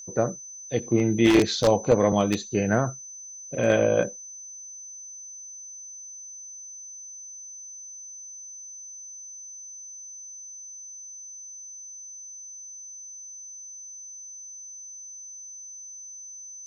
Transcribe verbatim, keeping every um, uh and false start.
e quindi so che avrò mal di schiena. Eh,